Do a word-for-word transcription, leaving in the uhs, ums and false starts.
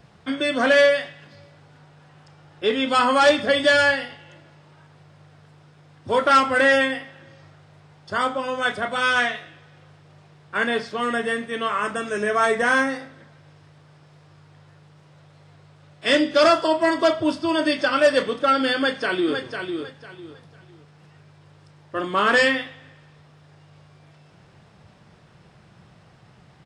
भी भले एवी वाहवाही थई जाए, फोटा पड़े, छापाओमां छपाय अने स्वर्ण जयंतीनो आनंद लेवाई जाए, एम करो तो पण कोई पूछतुं नथी, चाले छे। भूतकाळ में एम ज चाल्युं चाल्युं पण मारे